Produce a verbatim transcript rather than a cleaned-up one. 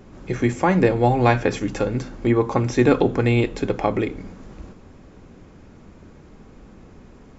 If we find that wildlife has returned, we will consider opening it to the public.